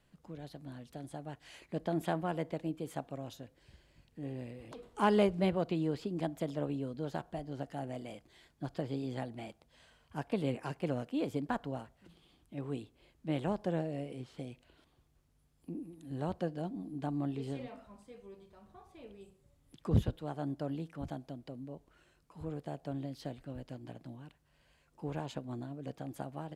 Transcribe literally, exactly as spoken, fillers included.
Courage mal, tant ça va. Le temps s'en va, l'éternité s'approche. Uh, alle me votiu, cinquanta el rovio, dos a pe, dos a cavelet, Notre Seigneur Salmet. Aquel, aquel aquí, c'est pas toi. Et oui, mais l'autre, c'est l'autre dans, dans mon livre. C'est en français, vous le dites en français, oui. Couche-toi dans ton lit comme dans ton tombeau, cours-toi ton linceul comme ton drap noir. Courage, mon âme, le temps de savoir.